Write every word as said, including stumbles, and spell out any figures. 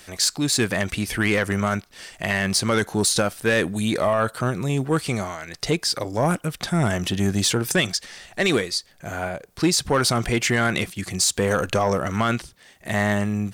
an exclusive M P three every month, and some other cool stuff that we are currently working on. It takes a lot of time to do these sort of things. Anyways, uh, please support us on Patreon if you can spare a dollar a month, and